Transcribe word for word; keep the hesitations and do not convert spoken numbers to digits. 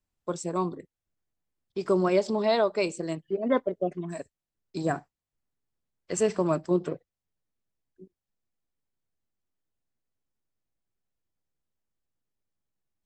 por ser hombre. Y como ella es mujer, ok, se le entiende porque es mujer. Y ya, ese es como el punto.